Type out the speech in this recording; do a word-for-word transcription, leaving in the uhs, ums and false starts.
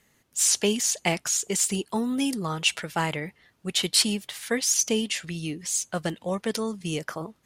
SpaceX is the only launch provider which achieved first-stage reuse of an orbital vehicle.